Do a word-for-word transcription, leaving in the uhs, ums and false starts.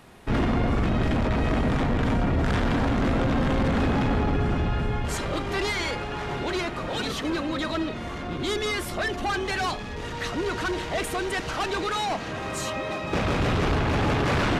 적들이 우리의 거리 혁명 무력은 이미 선포한 대로 강력한 핵선제 타격으로